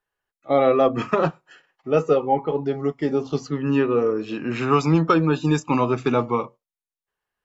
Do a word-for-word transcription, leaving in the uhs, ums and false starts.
Oh là là, bah, là, ça va encore débloquer d'autres souvenirs. euh, j'ai- J'ose même pas imaginer ce qu'on aurait fait là-bas.